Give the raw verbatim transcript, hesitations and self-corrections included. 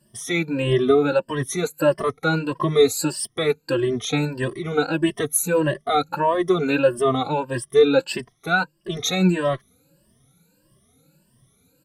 Sydney, dove la polizia sta trattando come sospetto l'incendio in una abitazione a Croydon, nella zona ovest della città. Incendio a